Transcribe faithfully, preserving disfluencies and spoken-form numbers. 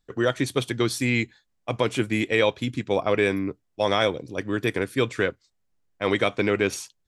we were actually supposed to go see a bunch of the A L P people out in Long Island. Like we were taking a field trip and we got the notice